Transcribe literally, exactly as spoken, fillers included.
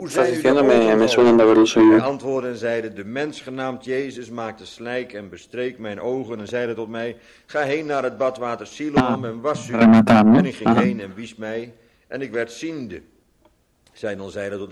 Estás diciéndome, me suenan de haberlos oído. Hij antwoordde en zeide, de mens genaamd Jezus maakte slijk en bestreek mijn ogen en zeide tot mij, ga heen naar het badwater Siloam en was u. En ik ging heen en wies mij en ik werd ziende. Zij dan zeiden tot